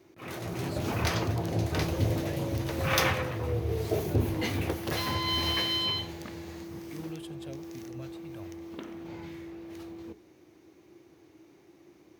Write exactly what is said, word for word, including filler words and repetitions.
इभलिउसनआव बिगोमाथि दं।